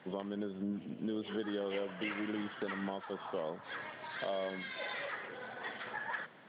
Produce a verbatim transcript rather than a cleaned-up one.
I'm in his newest video that'll be released in a month or so. Um,